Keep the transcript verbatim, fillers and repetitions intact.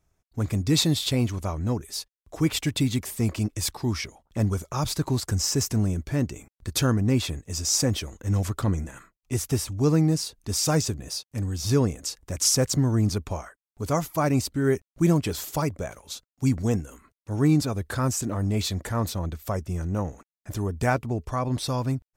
When conditions change without notice, quick strategic thinking is crucial, and with obstacles consistently impending, determination is essential in overcoming them. It's this willingness, decisiveness, and resilience that sets Marines apart. With our fighting spirit, we don't just fight battles, we win them. Marines are the constant our nation counts on to fight the unknown, and through adaptable problem solving,